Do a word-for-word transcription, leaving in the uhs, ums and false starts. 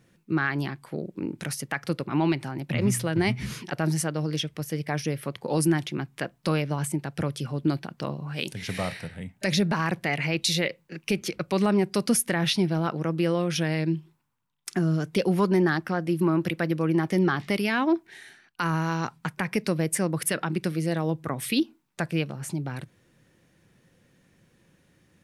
má nejakú, proste takto to má momentálne premyslené a tam sme sa dohodli, že v podstate každú jej fotku označím a t- to je vlastne tá protihodnota toho, hej. Takže barter, hej. Takže barter, hej. Čiže keď podľa mňa toto strašne veľa urobilo, že uh, tie úvodné náklady v mojom prípade boli na ten materiál a, a takéto veci, lebo chcem, aby to vyzeralo profi, tak je vlastne barter.